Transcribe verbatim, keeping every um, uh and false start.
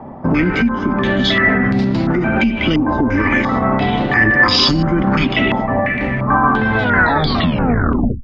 twenty cookies, fifty plates of rice, and a hundred apples.